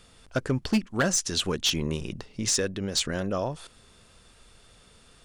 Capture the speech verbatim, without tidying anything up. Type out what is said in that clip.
"A complete rest is what you need," he said to Miss Randolph.